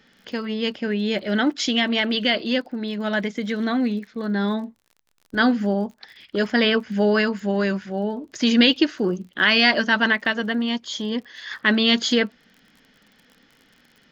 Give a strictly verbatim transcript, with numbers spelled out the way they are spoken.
Que eu ia, que eu ia. Eu não tinha. A minha amiga ia comigo, ela decidiu não ir. Falou, não, não vou. Eu falei, eu vou, eu vou, eu vou. Cismei que fui. Aí eu tava na casa da minha tia. A minha tia